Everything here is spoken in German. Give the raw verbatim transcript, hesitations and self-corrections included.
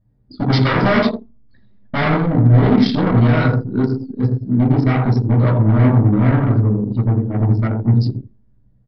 zugespannt seid. Ähm, nee, schon, ja, es ist, es, wie gesagt, es wird auch neu und neu, also ich habe gerade gesagt, fünfzig